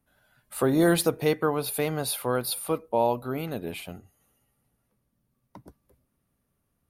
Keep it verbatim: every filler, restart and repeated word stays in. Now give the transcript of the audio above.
For years the paper was famous for its football green edition.